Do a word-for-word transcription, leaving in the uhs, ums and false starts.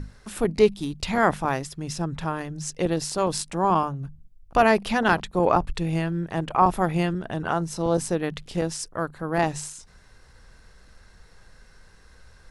For Dicky terrifies me sometimes, it is so strong. But I cannot go up to him and offer him an unsolicited kiss or caress.